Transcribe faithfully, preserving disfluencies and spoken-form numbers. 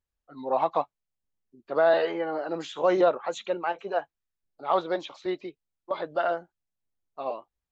المراهقه. انت بقى ايه، انا انا مش صغير محدش يتكلم معايا كده، انا عاوز ابين شخصيتي. واحد بقى. اه.